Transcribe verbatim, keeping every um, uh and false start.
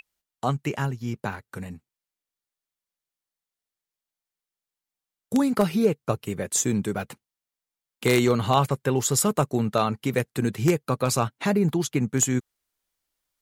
Antti L J Pääkkönen. Kuinka hiekkakivet syntyvät? Keijon haastattelussa Satakuntaan kivettynyt hiekkakasa hädin tuskin pysyy